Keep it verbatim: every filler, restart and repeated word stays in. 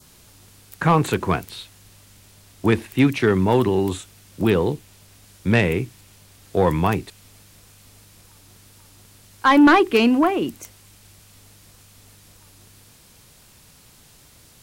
Consequence. With future modals will, may, or might. I might gain weight.